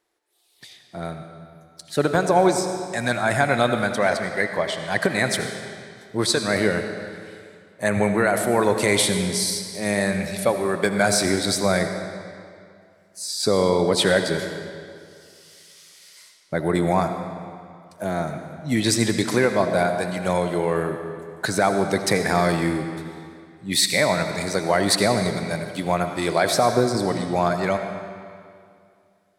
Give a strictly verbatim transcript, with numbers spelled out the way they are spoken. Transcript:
Um, so it depends always. And then I had another mentor ask me a great question. I couldn't answer it. We were sitting right here, and when we were at four locations, and he felt we were a bit messy, he was just like, so what's your exit? Like, what do you want? Uh, you just need to be clear about that, then you know your, because that will dictate how you you scale and everything. He's like, why are you scaling even then? If you want to be a lifestyle business, what do you want, you know?